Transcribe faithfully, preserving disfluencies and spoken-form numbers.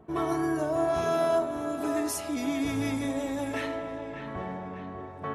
My love is here.